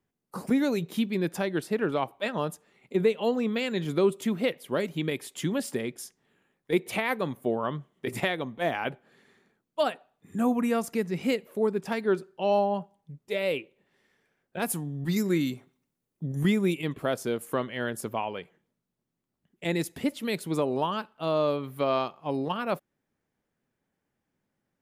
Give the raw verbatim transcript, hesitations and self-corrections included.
clearly keeping the Tigers hitters off balance, and they only manage those two hits, right? He makes two mistakes. They tag him for him. They tag him bad. But nobody else gets a hit for the Tigers all day. That's really, really impressive from Aaron Civale. And his pitch mix was a lot of uh, a lot of